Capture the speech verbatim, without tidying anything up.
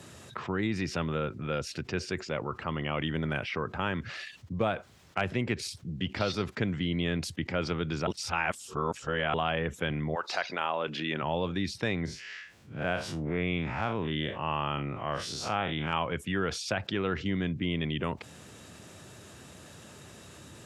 crazy, some of the, the statistics that were coming out even in that short time. But I think it's because of convenience, because of a desire for, for life and more technology and all of these things that's weighing heavily on our society. Now, if you're a secular human being and you don't